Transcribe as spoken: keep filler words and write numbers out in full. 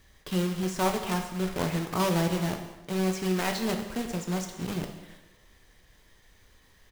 came, he saw the castle before him all lighted up, and as he imagined that the princess must be in it,